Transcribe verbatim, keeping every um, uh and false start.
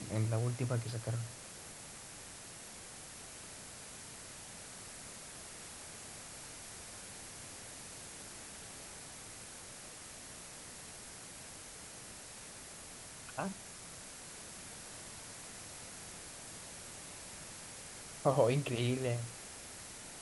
en la última que sacaron. Ah. Oh, increíble.